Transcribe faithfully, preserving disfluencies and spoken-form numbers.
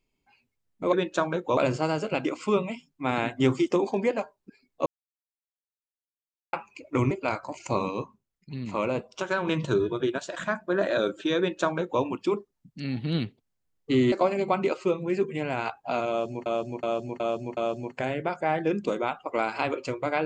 Nó có bên trong đấy của, gọi là, ra ra rất là địa phương ấy, mà nhiều khi tôi cũng không biết đâu. Ờ. Đồn ấy là có phở, Ừm. phở là chắc chắn ông nên thử bởi vì nó sẽ khác với lại ở phía bên trong đấy của ông một chút. Ừm hưm. Thì có những cái quán địa phương, ví dụ như là, ờ, một, ờ, một, ờ, một, ờ, một, ờ, một cái bác gái lớn tuổi bán hoặc là hai vợ chồng bác gái